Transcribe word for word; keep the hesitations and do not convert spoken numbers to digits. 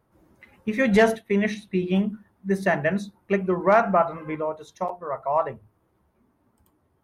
If you just finished speaking this sentence, click the red button below to stop the recording.